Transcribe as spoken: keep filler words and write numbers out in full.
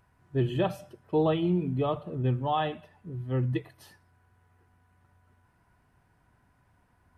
The Just claim got the right verdict.